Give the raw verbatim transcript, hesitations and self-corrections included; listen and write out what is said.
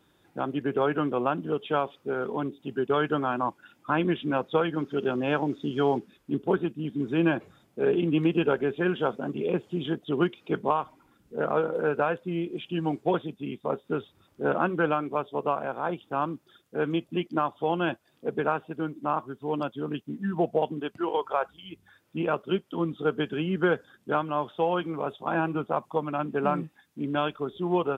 Wir haben die Bedeutung der Landwirtschaft äh, und die Bedeutung einer heimischen Erzeugung für die Ernährungssicherung im positiven Sinne äh, in die Mitte der Gesellschaft, an die Esstische zurückgebracht. Äh, äh, da ist die Stimmung positiv, was das äh, anbelangt, was wir da erreicht haben. Äh, mit Blick nach vorne äh, belastet uns nach wie vor natürlich die überbordende Bürokratie. Die erdrückt unsere Betriebe. Wir haben auch Sorgen, was Freihandelsabkommen anbelangt, mhm. wie Mercosur. Das